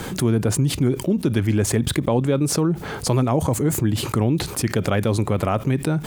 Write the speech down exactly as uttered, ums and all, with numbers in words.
wurde, dass nicht nur unter der Villa selbst gebaut werden soll, sondern auch auf öffentlichem Grund, ca. dreitausend Quadratmeter,